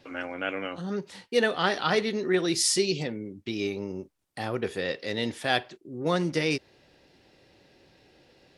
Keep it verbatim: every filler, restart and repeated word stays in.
on that one. I don't know. Um, you know, I, I didn't really see him being out of it. And in fact, one day